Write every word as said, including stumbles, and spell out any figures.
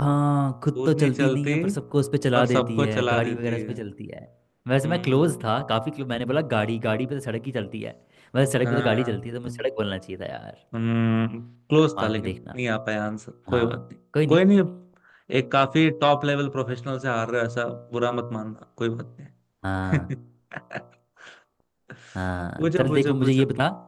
हाँ, खुद तो खुद नहीं चलती नहीं है चलती पर सबको उस पे चला पर देती सबको है, चला गाड़ी वगैरह देती उस पे है। चलती है। वैसे मैं क्लोज था हम्म। काफी क्लोज, मैंने बोला गाड़ी, गाड़ी पे तो सड़क ही चलती है। वैसे सड़क पे तो गाड़ी हाँ। चलती है, तो मुझे सड़क बोलना चाहिए था यार। हम्म क्लोज था आगे लेकिन देखना। नहीं आ पाया आंसर, कोई बात हाँ नहीं। कोई नहीं। कोई नहीं। एक काफी टॉप लेवल प्रोफेशनल से हार रहे हो, ऐसा बुरा मत मानना, कोई बात हाँ। नहीं। हाँ पूछो चल, पूछो देखो मुझे पूछो। ये बता